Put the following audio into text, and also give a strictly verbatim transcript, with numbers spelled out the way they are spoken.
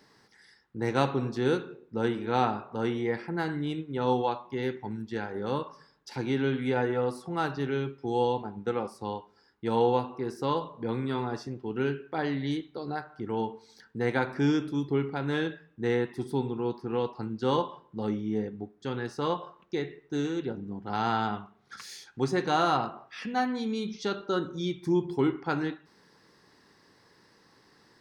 내가 본즉 너희가 너희의 하나님 여호와께 범죄하여 자기를 위하여 송아지를 부어 만들어서 여호와께서 명령하신 돌을 빨리 떠났기로 내가 그 두 돌판을 내 두 손으로 들어 던져 너희의 목전에서 깨뜨렸노라. 모세가 하나님이 주셨던 이 두 돌판을